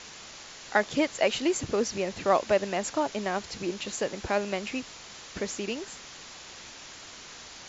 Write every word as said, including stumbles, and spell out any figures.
Are kids actually supposed to be enthralled by the mascot enough to be interested in parliamentary proceedings?